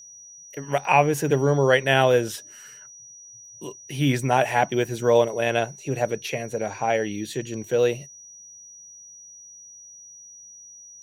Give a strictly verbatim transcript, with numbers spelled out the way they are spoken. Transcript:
obviously the rumor right now is he's not happy with his role in Atlanta. He would have a chance at a higher usage in Philly.